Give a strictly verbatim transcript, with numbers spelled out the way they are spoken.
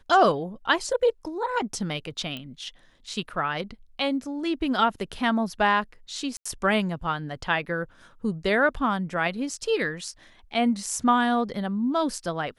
"Oh, I shall be glad to make a change," she cried, and leaping off the camel's back, she sprang upon the tiger, who thereupon dried his tears and smiled in a most delightful